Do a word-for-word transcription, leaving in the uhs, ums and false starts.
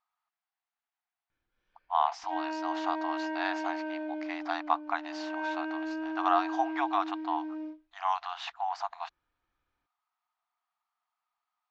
まあ、そうですね、おっしゃる通りですね。最近もう携帯ばっかりですし、おっしゃる通りですね。だから本業界はちょっといろいろと試行錯誤